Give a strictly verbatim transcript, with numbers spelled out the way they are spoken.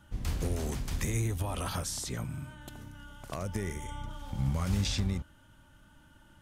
ఓ దేవ రహస్యం, అదే మనిషిని